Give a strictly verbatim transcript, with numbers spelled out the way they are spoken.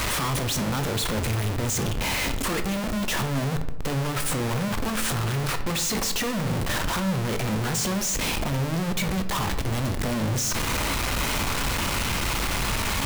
Fathers and mothers were very busy, for in each home there were four or five or six children, hungry and restless, and needing to be taught many things.